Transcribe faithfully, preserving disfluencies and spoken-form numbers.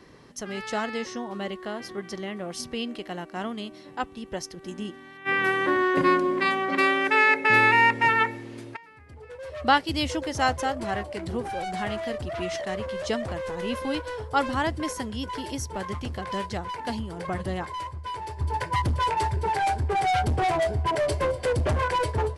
समेत चार देशों अमेरिका, स्विट्जरलैंड और स्पेन के कलाकारों ने अपनी प्रस्तुति दी। बाकी देशों के साथ साथ भारत के ध्रुव घाणेकर की पेशकारी की जमकर तारीफ हुई और भारत में संगीत की इस पद्धति का दर्जा कहीं और बढ़ गया।